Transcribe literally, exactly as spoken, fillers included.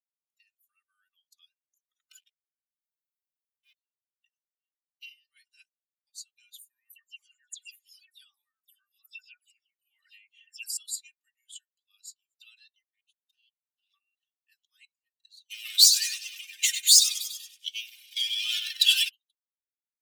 and forever and all time. And right, that also goes for over one hundred fifty dollars per month. If you are a associate producer plus, you've done it, you've reached the top. Enlightenment is your sale. Get yourself on entitled.